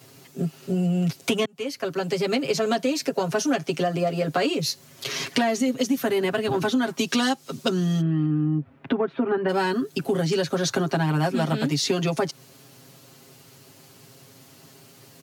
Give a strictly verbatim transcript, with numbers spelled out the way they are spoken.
tinc entès que el plantejament és el mateix que quan fas un article al diari El País. Clar, és, és diferent, eh? Perquè quan fas un article um, tu pots tornar endavant i corregir les coses que no t'han agradat, les repeticions. Jo ho faig